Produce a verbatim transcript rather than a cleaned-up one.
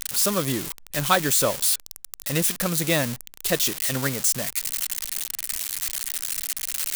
some of you, and hide yourselves, and if it comes again, catch it and wring its neck.